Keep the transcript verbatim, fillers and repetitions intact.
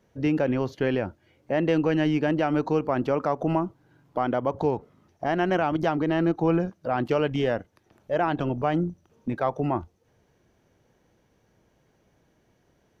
dinka ni Australia en den gonya yigan jam kol pan chol ka kuma panda bakok en an ram jam gen en kol ran chol dier eran tong bany ni ka kuma